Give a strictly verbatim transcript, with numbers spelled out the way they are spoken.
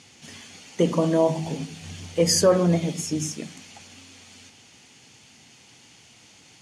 Te conozco. Es solo un ejercicio.